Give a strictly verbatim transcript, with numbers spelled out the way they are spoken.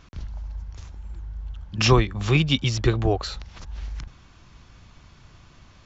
джой выйди из sberbox